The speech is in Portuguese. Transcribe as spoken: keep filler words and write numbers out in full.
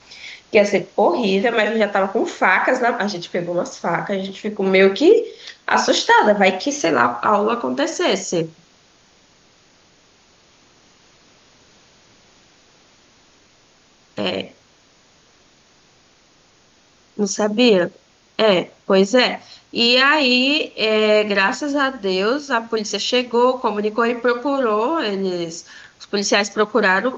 Que ia ser horrível, mas eu já tava com facas, na... a gente pegou umas facas, a gente ficou meio que assustada, vai que, sei lá, algo acontecesse. É, não sabia? É, pois é. E aí, é, graças a Deus, a polícia chegou, comunicou e procurou, eles, os policiais procuraram